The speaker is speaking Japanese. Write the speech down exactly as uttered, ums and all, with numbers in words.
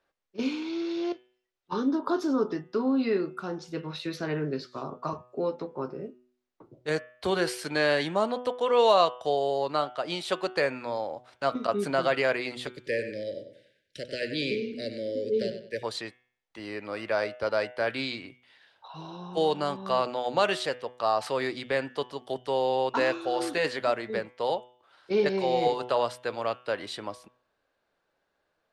ええ、バンド活動ってどういう感じで募集されるんですか？学校とかで？えっとですね、今のところはこうなんか飲食店のなんうんかつなうんうん。がりある飲食店の方えにあの歌っえ、ええ。て欲しいっていうのを依頼いただいたり、こうなんかあはのマルシェとかそういうイベントとことあ。あでこうステージあ、があるイベうんうん。ントえええでこうえええ。歌わせてもらったりします。